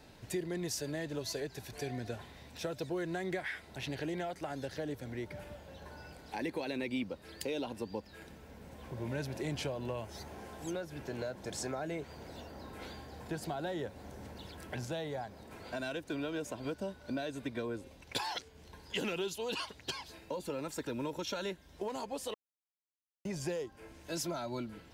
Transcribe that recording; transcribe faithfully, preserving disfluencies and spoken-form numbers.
كتير مني السنه دي لو سقطت في الترم ده. شرط ابويا ان انجح عشان يخليني اطلع عند خالي في امريكا. عليك وعلى نجيبه، هي اللي هتظبطك. وبمناسبه ايه ان شاء الله؟ بمناسبه انها بترسم عليه. ترسم عليا؟ ازاي يعني؟ انا عرفت من لميا صاحبتها انها عايزه تتجوزها. يا نهار اسود. اقصر على نفسك لما نخش عليه. وانا هبص دي ازاي؟ اسمع يا بلبل،